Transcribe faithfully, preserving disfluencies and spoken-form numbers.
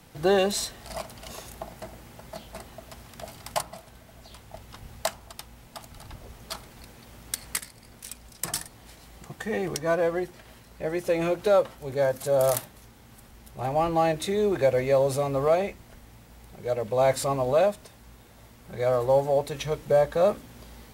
this okay, we got every everything hooked up. We got uh, line one, line two, we got our yellows on the right, we got our blacks on the left, we got our low voltage hooked back up.